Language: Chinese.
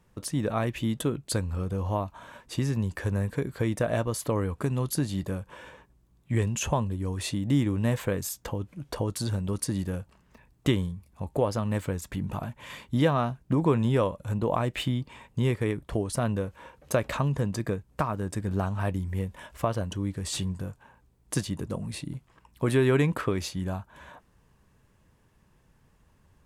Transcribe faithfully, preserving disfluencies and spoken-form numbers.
自己的 I P 做整合的话，其实你可能可可以在 Apple Store 有更多自己的原创的游戏，例如 Netflix 投投资很多自己的电影，挂上 Netflix 品牌一样啊。如果你有很多 I P， 你也可以妥善的在 content 这个大的这个蓝海里面发展出一个新的自己的东西。我觉得有点可惜啦。